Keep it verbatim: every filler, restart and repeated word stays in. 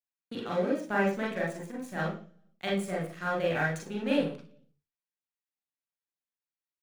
He always buys my dresses himself and says how they are to be made.